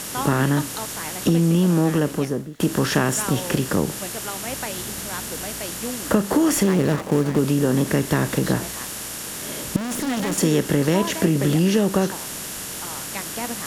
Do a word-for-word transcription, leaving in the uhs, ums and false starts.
Pána in ni mogla pozabiti pošastnih krikov. Kako se je lahko zgodilo nekaj takega? Mislim, da se je preveč približal kak